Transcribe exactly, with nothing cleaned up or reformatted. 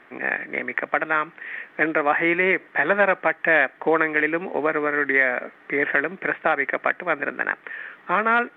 நியமிக்கப்படலாம் என்ற வகையிலே பலதரப்பட்ட கோணங்களிலும் ஒவ்வொருவருடைய பெயர்களும் பிரஸ்தாபிக்கப்பட்டு வந்திருந்தன. ஆனால்